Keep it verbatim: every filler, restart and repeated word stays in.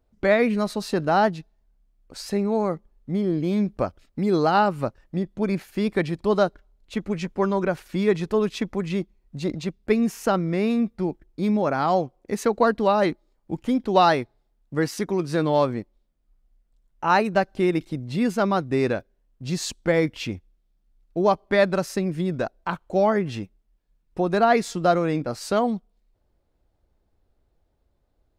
perde na sociedade. Senhor, me limpa, me lava, me purifica de todo tipo de pornografia, de todo tipo de, de, de pensamento imoral. Esse é o quarto ai. O quinto ai, versículo dezenove. Ai daquele que diz a madeira, desperte, ou a pedra sem vida, acorde. Poderá isso dar orientação?